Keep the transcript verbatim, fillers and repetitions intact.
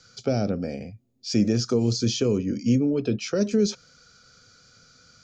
Spider-Man. See, this goes to show you, even with the treacherous